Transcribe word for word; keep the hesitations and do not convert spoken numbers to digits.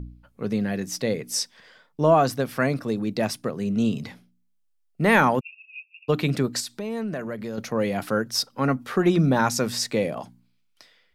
or the United States. Laws that, frankly, we desperately need. Now, looking to expand their regulatory efforts on a pretty massive scale.